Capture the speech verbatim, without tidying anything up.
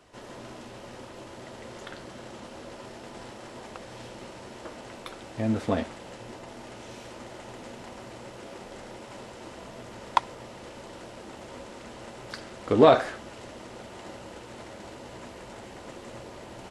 and the flame. Good luck.